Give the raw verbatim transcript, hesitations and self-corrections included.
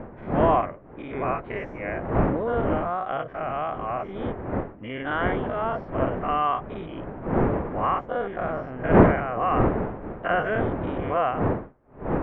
और वाक्य अर्थ आसीत् निर्णायिका स्पर्धा इति वास्तविकः तद् इव